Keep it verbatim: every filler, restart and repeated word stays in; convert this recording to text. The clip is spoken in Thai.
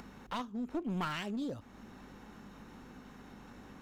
อ้าวมึงพูดหมาอย่างนี้เหรอ